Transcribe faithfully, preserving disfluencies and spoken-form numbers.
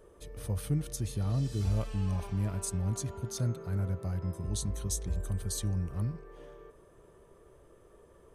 Vor fünfzig Jahren gehörten noch mehr als neunzig Prozent einer der beiden großen christlichen Konfessionen an.